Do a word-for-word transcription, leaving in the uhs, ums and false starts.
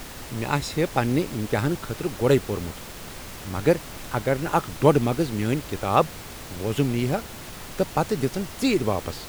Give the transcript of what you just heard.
مےٚ آسہِ ہے پننہِ امتحان خٲطرٕ گۄڈے پوٚرمت، مگر اگر نہٕ اکھ ڈۄڈ مغٕز میٲنۍ کتاب وۄزُم نیہ ہا تہٕ پتہٕ دژٕن ژیٖرۍ واپس۔